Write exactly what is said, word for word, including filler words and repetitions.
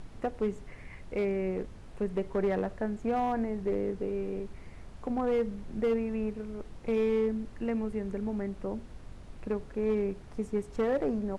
pues, eh, pues de corear las canciones, de, de como de, de vivir eh, la emoción del momento. Creo que, que sí es chévere y no